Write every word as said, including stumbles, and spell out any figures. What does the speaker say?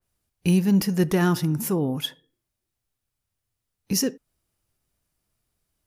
even to the doubting thought, is it